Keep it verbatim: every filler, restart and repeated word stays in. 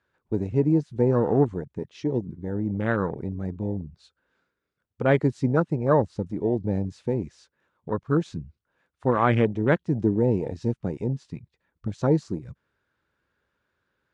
with a hideous veil over it that chilled the very marrow in my bones. But I could see nothing else of the old man's face or person, for I had directed the ray as if by instinct, precisely